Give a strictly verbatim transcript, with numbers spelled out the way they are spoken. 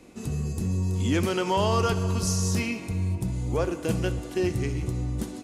Io me ne moro così guardando a te.